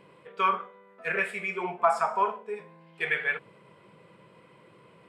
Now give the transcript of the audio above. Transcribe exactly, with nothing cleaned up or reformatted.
Héctor, he recibido un pasaporte que me permite